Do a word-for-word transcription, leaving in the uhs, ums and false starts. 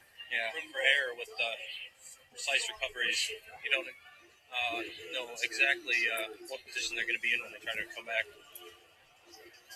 yeah. room for error with uh, precise recoveries. You don't uh, know exactly uh, what position they're going to be in when they try to come back.